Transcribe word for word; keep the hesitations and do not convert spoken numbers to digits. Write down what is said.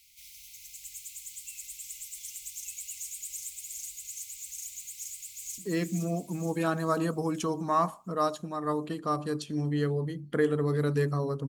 एक मूवी आने वाली है भूल चूक माफ, राजकुमार राव की, काफी अच्छी मूवी है वो भी, ट्रेलर वगैरह देखा होगा